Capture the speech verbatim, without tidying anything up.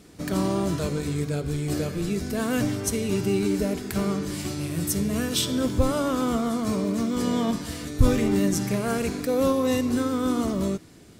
w w w dot t d dot com. International bomb, Putin has got it going on.